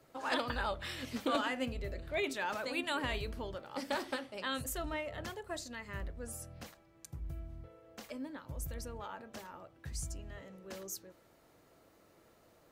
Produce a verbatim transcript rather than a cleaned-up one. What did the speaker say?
Oh, I don't know. Well, I think you did a great job. Thank we know you. how you pulled it off. Thanks. Um, so my another question I had was, in the novels, there's a lot about Christina and Will's relationship.